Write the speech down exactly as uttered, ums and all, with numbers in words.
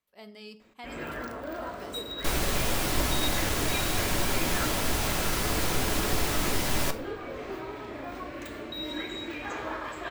and they headed for purpose.